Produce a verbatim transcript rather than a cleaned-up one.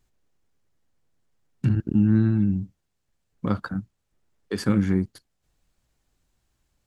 Hum, bacana. Esse é um jeito.